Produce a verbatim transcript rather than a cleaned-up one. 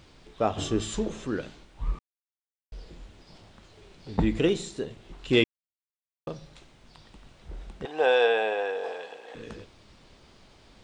par ce souffle du Christ qui est le,